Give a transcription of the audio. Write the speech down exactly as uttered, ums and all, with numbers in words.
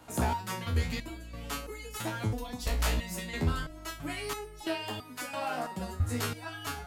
Real star boy checking in cinema. Great job,